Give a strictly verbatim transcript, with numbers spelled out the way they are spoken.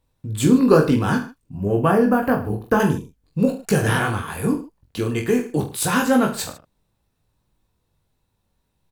जुन गतिमा मोबाइलबाट भुक्तानी मुख्यधारामा आयो त्यो निकै उत्साहजनक छ।